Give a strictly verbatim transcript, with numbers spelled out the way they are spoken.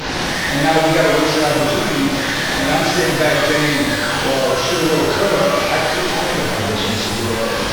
And now we've got to look at opportunity. And I'm sitting back saying, well, sure, I